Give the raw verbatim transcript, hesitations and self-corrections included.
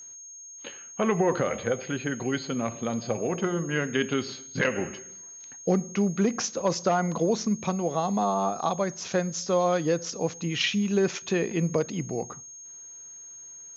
Hallo Burkhard, herzliche Grüße nach Lanzarote. Mir geht es sehr gut. Und du blickst aus deinem großen Panorama-Arbeitsfenster jetzt auf die Skilifte in Bad Iburg.